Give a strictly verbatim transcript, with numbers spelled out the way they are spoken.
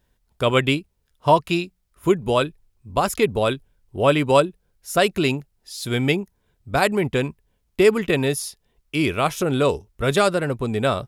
kabaddi, hockey, football, basketball, volleyball, cycling, swimming, badminton, table tennis ఈ రాష్ట్రంలో ప్రజాదరణ పొందిన